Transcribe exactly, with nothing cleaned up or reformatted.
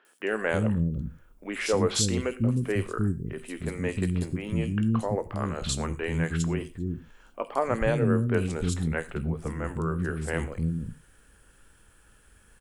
Dear Madam, we shall esteem it a favor if you can make it convenient to call upon us one day next week upon a matter of business connected with a member of your family.